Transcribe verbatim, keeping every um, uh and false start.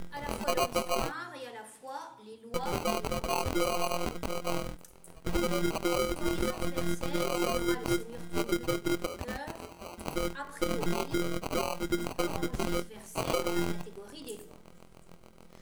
à la fois l'histoire et à la fois les lois de a priori, dans ce verset, la catégorie des lois.